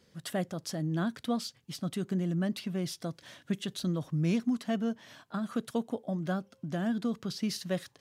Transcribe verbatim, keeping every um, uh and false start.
Het feit dat zij naakt was, is natuurlijk een element geweest dat Richardson nog meer moet hebben aangetrokken, omdat daardoor precies werd